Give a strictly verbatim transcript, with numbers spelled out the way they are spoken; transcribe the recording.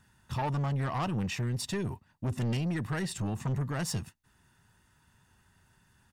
Call them on your auto insurance too with the Name Your Price tool from Progressive.